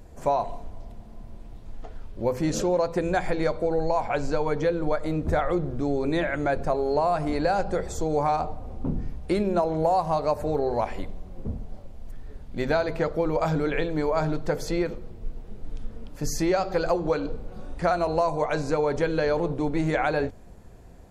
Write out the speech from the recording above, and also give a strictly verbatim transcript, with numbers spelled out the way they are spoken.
fa وفي سورة النحل يقول الله عز وجل وإن تعدوا نعمة الله لا تحصوها إن الله غفور رحيم. لذلك يقول أهل العلم وأهل التفسير في السياق الأول كان الله عز وجل يرد به على